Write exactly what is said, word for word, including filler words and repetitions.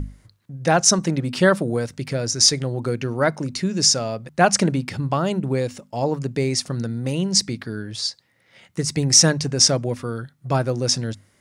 That's something to be careful with because the signal will go directly to the sub. That's going to be combined with all of the bass from the main speakers that's being sent to the subwoofer by the listeners.